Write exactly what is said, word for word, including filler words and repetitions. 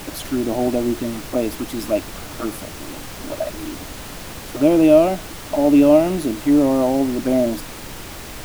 screw to hold everything in place, which is like perfectly what I need. So there they are, all the arms, and here are all the bearings.